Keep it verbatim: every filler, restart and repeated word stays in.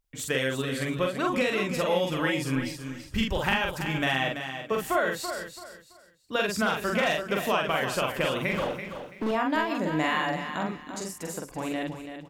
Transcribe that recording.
they're losing, but we'll get into all the reasons people have to be mad. But first, let us not forget the fly by yourself Kelly Hinkle. Yeah, I'm not even mad. I'm just disappointed.